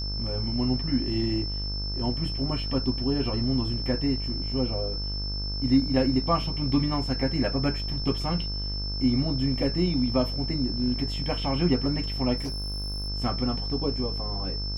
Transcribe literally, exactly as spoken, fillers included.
Ouais, moi non plus. Et, et en plus, pour moi, je suis pas Topuria. Genre, il monte dans une K T. Tu, tu vois, genre, il est, il, a, il est pas un champion de dominance à K T. Il a pas battu tout le top cinq. Et il monte d'une K T où il va affronter une, une K T super chargée où il y a plein de mecs qui font la queue. C'est un peu n'importe quoi, tu vois. Enfin, ouais.